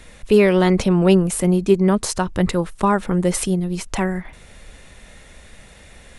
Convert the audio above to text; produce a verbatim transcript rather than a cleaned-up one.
Fear lent him wings, and he did not stop until far from the scene of his terror.